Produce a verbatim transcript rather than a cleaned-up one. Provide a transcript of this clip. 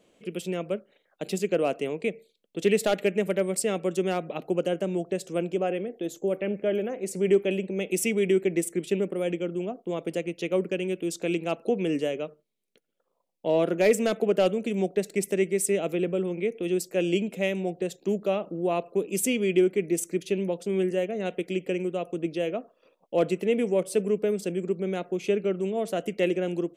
Preparation यहाँ पर अच्छे से करवाते हैं। ओके, तो चलिए स्टार्ट करते हैं फटाफट से। यहाँ पर जो मैं आप, आपको बता रहा था मॉक टेस्ट वन के बारे में, तो इसको अटेम्प्ट कर लेना। इस वीडियो का लिंक मैं इसी वीडियो के डिस्क्रिप्शन में प्रोवाइड कर दूंगा, तो वहाँ पे जाके चेकआउट करेंगे तो इसका लिंक आपको मिल जाएगा। और गाइज मैं आपको बता दूं कि मॉक टेस्ट किस तरीके से अवेलेबल होंगे, तो जो इसका लिंक है मॉक टेस्ट टू का वो आपको इसी वीडियो के डिस्क्रिप्शन बॉक्स में मिल जाएगा। यहाँ पे क्लिक करेंगे तो आपको दिख जाएगा, और जितने भी व्हाट्सएप ग्रुप है उन सभी ग्रुप में मैं आपको शेयर कर दूंगा, और साथ ही टेलीग्राम ग्रुप